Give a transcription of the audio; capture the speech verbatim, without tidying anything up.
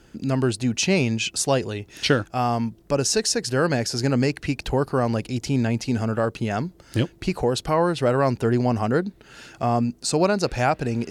numbers do change slightly. Sure. Um, but a six point six Duramax is going to make peak torque around like eighteen, nineteen hundred R P M. Yep. Peak horsepower is right around thirty-one hundred. Um, so what ends up happening